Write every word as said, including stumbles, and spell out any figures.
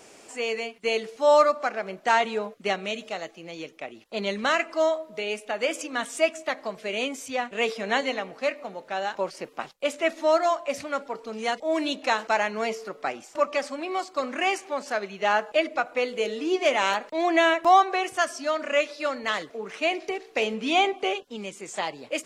Sede del Foro Parlamentario de América Latina y el Caribe, en el marco de esta décima sexta Conferencia Regional de la Mujer convocada por CEPAL. Este foro es una oportunidad única para nuestro país, porque asumimos con responsabilidad el papel de liderar una conversación regional urgente, pendiente y necesaria.